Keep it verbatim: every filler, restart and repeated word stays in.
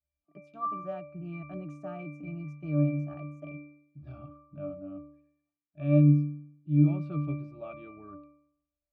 It's not exactly an exciting experience, I'd say. No, no, no. And you also focus a lot of your work